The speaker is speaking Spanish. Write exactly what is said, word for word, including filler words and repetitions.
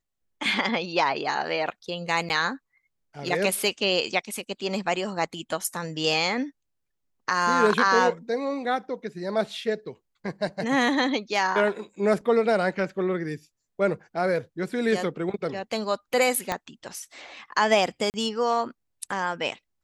Ya, ya, a ver, ¿quién gana? A Ya que ver. sé que, ya que sé que tienes varios gatitos también. Sí, de Ah, hecho ah, tengo, tengo un gato que se llama Cheto, ya, pero no es color naranja, es color gris. Bueno, a ver, yo estoy yo, listo, pregúntame. yo tengo tres gatitos. A ver, te digo, a ver.